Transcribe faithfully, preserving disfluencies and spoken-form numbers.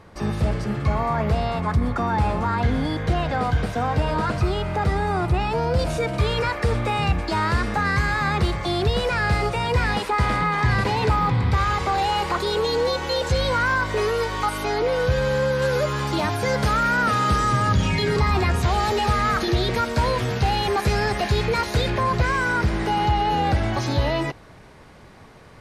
奇跡と言えば聞こえはいいけど、それはきっと偶然に過ぎなくて、やっぱり意味なんてないさ。でも例えば君に意地悪をするやつがいるなら、それは君がとっても素敵な人だって教え